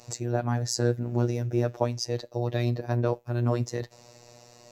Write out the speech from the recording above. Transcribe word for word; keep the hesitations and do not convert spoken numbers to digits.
You let my servant William be appointed, ordained, and anointed.